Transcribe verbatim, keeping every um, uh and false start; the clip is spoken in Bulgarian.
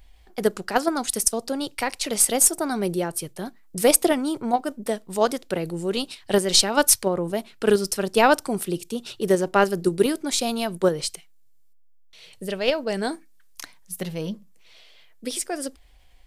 е да показва на обществото ни как чрез средствата на медиацията две страни могат да водят преговори, разрешават спорове, предотвратяват конфликти и да запазват добри отношения в бъдеще. Здравей, Албена! Здравей! Бих искала да започна